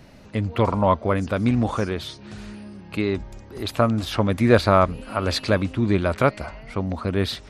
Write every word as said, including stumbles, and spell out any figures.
en torno a cuarenta mil mujeres que están sometidas a, a la esclavitud y la trata. Son mujeres